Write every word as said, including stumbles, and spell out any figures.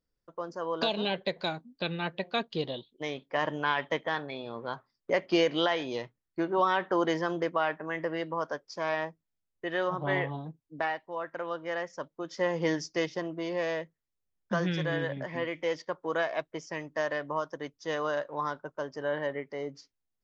कौन सा बोला था? कर्नाटका, कर्नाटका केरल। नहीं, कर्नाटका नहीं होगा, या केरला ही है, क्योंकि वहाँ टूरिज्म डिपार्टमेंट भी बहुत अच्छा है। फिर वहाँ पे हाँ हाँ। बैक वाटर वगैरह सब कुछ है, हिल स्टेशन भी है, हम्म कल्चरल हम्म हम्म हम्म। हेरिटेज का पूरा एपिसेंटर है, बहुत रिच है वो, वहाँ का कल्चरल हेरिटेज।